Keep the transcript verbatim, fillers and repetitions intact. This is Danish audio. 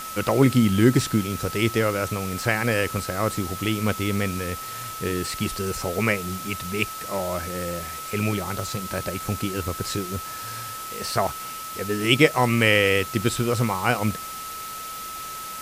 Jeg vil dårligt give lykkeskylden for det. Det har været sådan nogle interne konservative problemer, det men øh, skiftede formand i et væk og øh, alle mulige andre ting, der, der ikke fungerede for partiet. Så jeg ved ikke, om øh, det betyder så meget, om